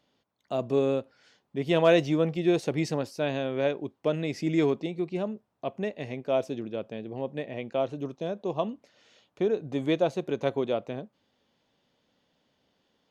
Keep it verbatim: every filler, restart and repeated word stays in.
अब देखिए, हमारे जीवन की जो सभी समस्याएं हैं वह उत्पन्न इसीलिए होती हैं क्योंकि हम अपने अहंकार से जुड़ जाते हैं। जब हम अपने अहंकार से जुड़ते हैं तो हम फिर दिव्यता से पृथक हो जाते हैं।